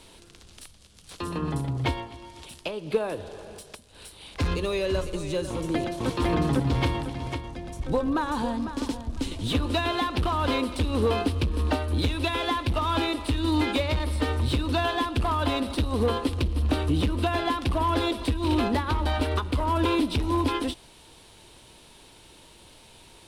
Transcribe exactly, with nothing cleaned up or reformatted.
Hey girl, you know your love is just for me. Woman, you girl I'm calling to. You girl I'm calling to. Yes, you girl I'm calling to. You girl I'm calling to now. I'm calling you to